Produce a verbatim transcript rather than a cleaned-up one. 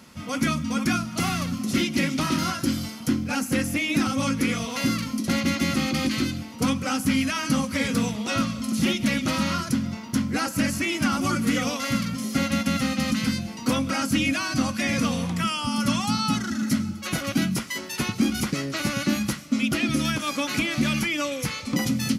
Volvió, volvió, oh, Chickenbach, la asesina volvió. Complacida no quedó, oh, Chickenbach, la asesina volvió. Complacida no quedó. ¡Calor! Mi tema nuevo, ¿con quién te olvido?